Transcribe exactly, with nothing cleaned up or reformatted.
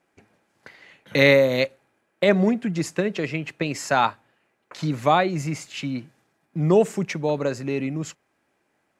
É, é muito distante a gente pensar que vai existir no futebol brasileiro e nos